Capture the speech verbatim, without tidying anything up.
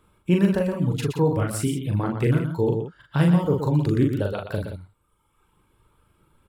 ᱤᱱᱟᱹ ᱛᱟᱭᱚᱢ ᱢᱩᱪᱩᱠᱚ, ᱵᱟᱹᱲᱥᱤ ᱮᱢᱟᱱ ᱛᱮᱱᱟᱜ ᱠᱚ ᱟᱭᱢᱟ ᱨᱚᱠᱚᱢ ᱫᱩᱨᱤᱵ ᱞᱟᱜᱟᱜ ᱠᱟᱱᱟ᱾